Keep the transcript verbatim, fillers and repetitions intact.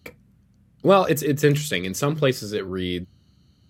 Well, it's it's interesting. In some places it reads